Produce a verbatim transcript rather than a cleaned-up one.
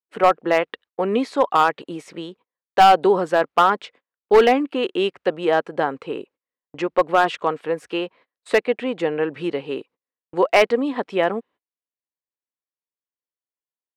فروٹبلیٹ انیس سو آٹھ عیسوی تا دو ہزار پانچ پولینڈ کے ایک طبیعیات دان تھے جو پگواش کانفرنس کے سیکرٹری جنرل بھی رہے۔ وہ ایٹمی ہتھیاروں